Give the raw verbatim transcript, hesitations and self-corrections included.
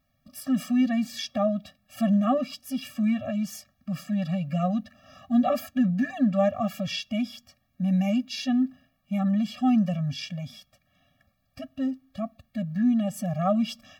zu viel Eis staut, vernaucht sich viel Eis, bevor er gaut, und auf de Bühne dort auf verstecht, mit Mädchen, jämlich heunderem schlecht. Tippel, tapp, de Bühne se raucht,